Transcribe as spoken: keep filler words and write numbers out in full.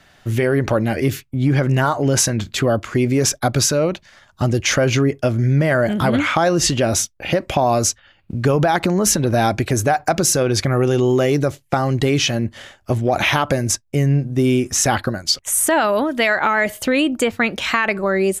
Very important. Now, if you have not listened to our previous episode on the Treasury of Merit, mm-hmm. I would highly suggest hit pause, go back and listen to that, because that episode is going to really lay the foundation of what happens in the sacraments. So there are three different categories